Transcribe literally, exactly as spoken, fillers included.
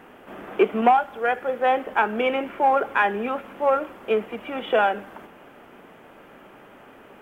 It must represent a meaningful and useful institution